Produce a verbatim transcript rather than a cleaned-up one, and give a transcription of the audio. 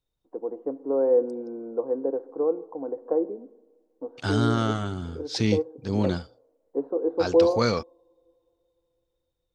Por ejemplo, el, los Elder Scrolls, como el Skyrim. No sé ah, si, sí, de una. Eso, eso Alto puedo, juego.